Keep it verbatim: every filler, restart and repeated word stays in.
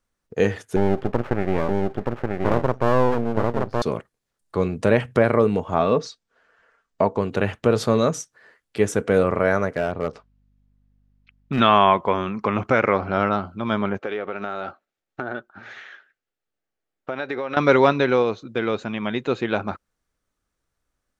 Este, ¿qué preferirías? Eh, ¿Qué ¿Estar preferirías? atrapado en un ¿Estar atrapado? ascensor con tres perros mojados o con tres personas que se pedorrean a cada rato? No, con, con los perros, la verdad, no me molestaría para nada. Fanático number one de los, de los animalitos y las mascotas.